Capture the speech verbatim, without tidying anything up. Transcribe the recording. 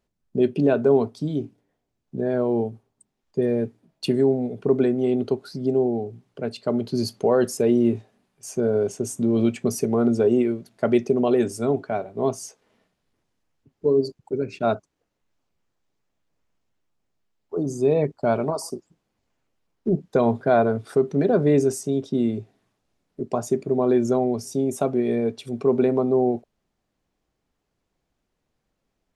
meio pilhadão aqui, né? Eu é, tive um probleminha aí, não tô conseguindo praticar muitos esportes aí, essa- essas duas últimas semanas aí, eu acabei tendo uma lesão, cara. Nossa, coisa, coisa chata. Pois é, cara, nossa. Então, cara, foi a primeira vez assim que eu passei por uma lesão assim, sabe? É, tive um problema no.